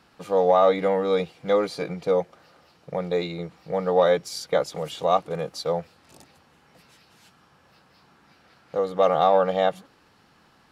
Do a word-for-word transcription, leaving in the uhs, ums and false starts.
for a while. You don't really notice it until one day you wonder why it's got so much slop in it. So that was about an hour and a half